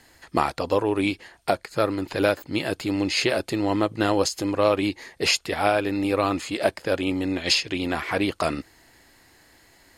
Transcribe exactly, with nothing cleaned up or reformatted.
مع تضرر أكثر من ثلاثمائة منشئة ومبنى واستمرار اشتعال النيران في أكثر من عشرين حريقا.